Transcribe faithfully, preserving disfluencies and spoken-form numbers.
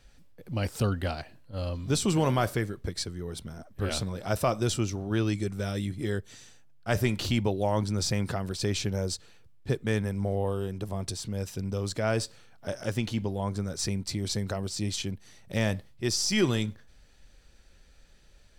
my third guy. Um, this was one of my favorite picks of yours, Matt, personally. Yeah. I thought this was really good value here. I think he belongs in the same conversation as Pittman and Moore and Devonta Smith and those guys. I, I think he belongs in that same tier, same conversation. And his ceiling,